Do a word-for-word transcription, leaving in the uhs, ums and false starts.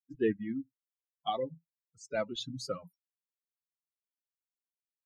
his debut, Otto established himself